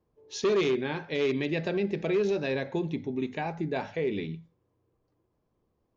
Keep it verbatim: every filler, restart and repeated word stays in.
Serena è immediatamente presa dai racconti pubblicati da Haley.